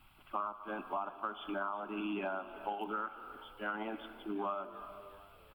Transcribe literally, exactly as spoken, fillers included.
confident, a lot of personality, uh, older, experienced to uh,